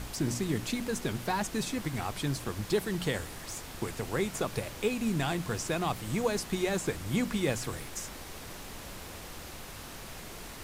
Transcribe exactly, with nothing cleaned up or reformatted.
and see your cheapest and fastest shipping options from different carriers, with the rates up to eighty-nine percent off U S P S and U P S rates.